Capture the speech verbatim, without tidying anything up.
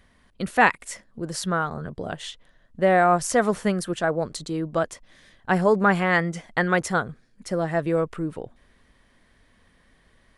In fact, with a smile and a blush, there are several things which I want to do, but I hold my hand and my tongue till I have your approval.